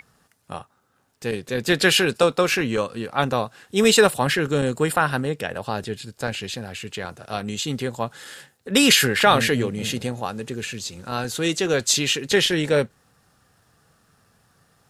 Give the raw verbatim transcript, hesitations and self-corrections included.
啊，对对，这这是都都是有有按照，因为现在皇室跟规范还没改的话，就是暂时现在是这样的啊，女性天皇历史上是有女性天皇的这个事情啊，所以这个其实这是一个